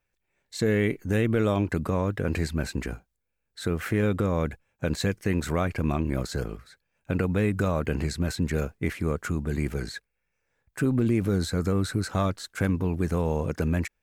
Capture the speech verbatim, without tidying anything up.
Say, they belong to God and his messenger. So fear God and set things right among yourselves, and obey God and his messenger if you are true believers. True believers are those whose hearts tremble with awe at the mention